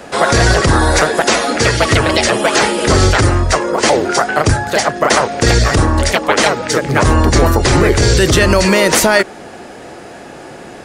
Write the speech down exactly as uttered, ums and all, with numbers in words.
The gentleman type.